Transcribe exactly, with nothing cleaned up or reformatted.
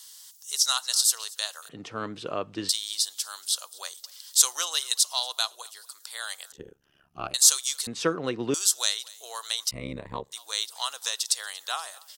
it's not necessarily better in terms of disease, in terms of weight. So really, it's all about what you're comparing it to. Uh, and so you can certainly lose weight or maintain a healthy weight on a vegetarian diet.